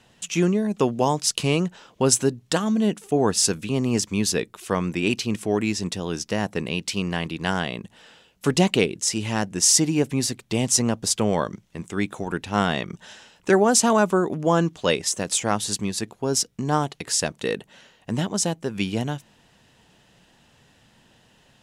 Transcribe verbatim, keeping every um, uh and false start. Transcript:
Junior, the Waltz King, was the dominant force of Viennese music from the eighteen forties until his death in eighteen ninety-nine. For decades, he had the city of music dancing up a storm in three-quarter time. There was, however, one place that Strauss's music was not accepted, and that was at the Vienna